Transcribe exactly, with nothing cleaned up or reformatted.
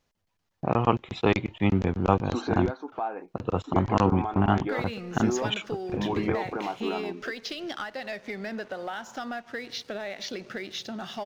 در حال کسایی که تو این وبلاگ هستن و داستانها رو میکنن Greetings, wonderful to be back here preaching. I don't know if you remember the last time I preached, but I actually preached on a whole